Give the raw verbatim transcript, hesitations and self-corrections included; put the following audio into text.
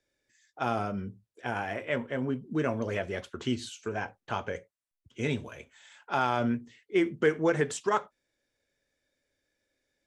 Um, uh, and, and we, we don't really have the expertise for that topic anyway. Um, it, but what had struck